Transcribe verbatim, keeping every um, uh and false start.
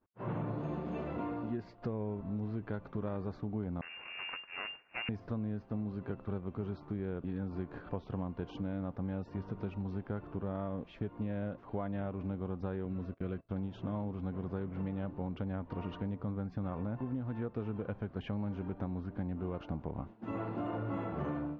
Jest to muzyka, która zasługuje na... Z jednej strony jest to muzyka, która wykorzystuje język postromantyczny, natomiast jest to też muzyka, która świetnie wchłania różnego rodzaju muzykę elektroniczną, różnego rodzaju brzmienia, połączenia troszeczkę niekonwencjonalne. Głównie chodzi o to, żeby efekt osiągnąć, żeby ta muzyka nie była sztampowa.